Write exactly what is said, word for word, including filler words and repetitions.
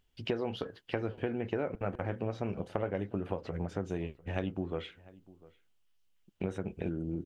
في كذا مس... كذا فيلم كده انا بحب مثلا اتفرج عليه كل فتره، يعني مثلا زي هاري بوتر. مثلا ال...